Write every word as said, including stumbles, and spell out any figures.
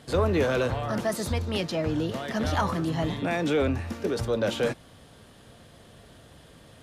So in die Hölle. Und was ist mit mir, Jerry Lee? Komm ich auch in die Hölle? Nein, June, du bist wunderschön.